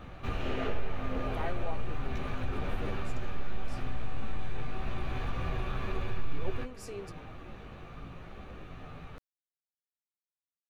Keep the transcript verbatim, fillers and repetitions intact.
Skywalker movie for The opening scenes